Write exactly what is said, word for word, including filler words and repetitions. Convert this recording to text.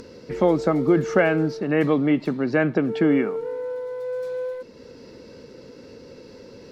Some good friends enabled me to present them to you.